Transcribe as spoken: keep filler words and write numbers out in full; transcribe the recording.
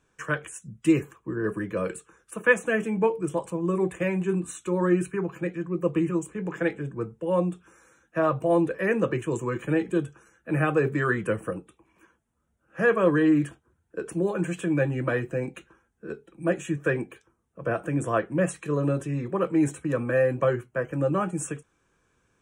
tracks death wherever he goes. It's a fascinating book. There's lots of little tangents, stories, people connected with the Beatles, people connected with Bond, how Bond and the Beatles were connected, and how they're very different. Have a read. It's more interesting than you may think. It makes you think about things like masculinity, what it means to be a man, both back in the nineteen sixties